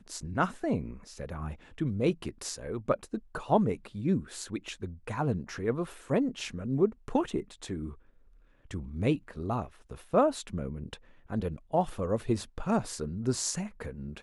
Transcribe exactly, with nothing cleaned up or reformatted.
"It's nothing," said I, "to make it so, but the comic use which the gallantry of a Frenchman would put it to. To make love the first moment, and an offer of his person the second.